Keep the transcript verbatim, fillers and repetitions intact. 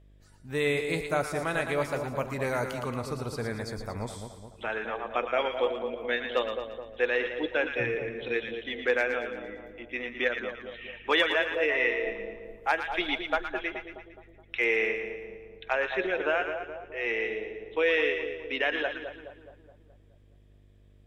de esta semana que vas a compartir aquí con nosotros en En Eso Estamos. Dale, nos apartamos por un momento de la disputa entre, entre el Team Verano y, y Team Invierno. Voy a hablar de Anne-Philip Baxley, que a decir verdad eh, fue viral en la